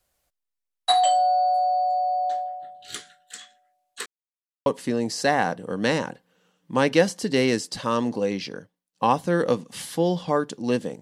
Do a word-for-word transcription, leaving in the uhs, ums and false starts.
Feeling sad or mad. My guest today is Tom Glaser, author of Full Heart Living,